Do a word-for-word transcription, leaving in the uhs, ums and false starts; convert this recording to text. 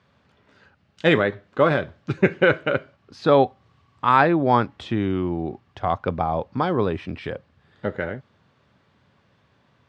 Anyway, go ahead. So I want to talk about my relationship. Okay.